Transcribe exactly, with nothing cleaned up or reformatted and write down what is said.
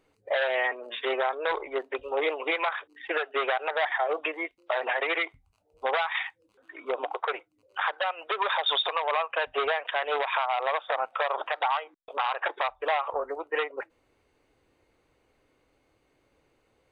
deegaano iyo degmooyin muhiim ah sida deegaanada Xawgadiid, Baylhariiri, Mubaax iyo Moqokori. haddaan dib u xasuusano walaalka deegaankani waxaa laba sano ka hor ka dhacay macraka faasila oo lagu dilay